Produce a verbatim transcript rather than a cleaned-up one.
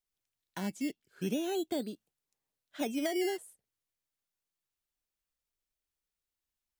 味ふれあい旅始まります。